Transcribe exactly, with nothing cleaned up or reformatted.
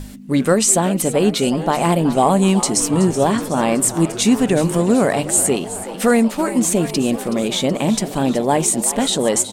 Reverse signs of aging by adding volume to smooth laugh lines with Juvederm Volure X C. For important safety information and to find a licensed specialist,